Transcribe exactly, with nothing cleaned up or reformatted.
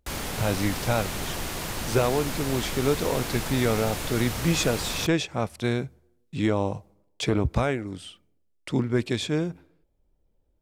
پذیرتر باشه. زمانی که مشکلات عاطفی یا رفتاری بیش از شش هفته یا چهل و پنج روز طول بکشه،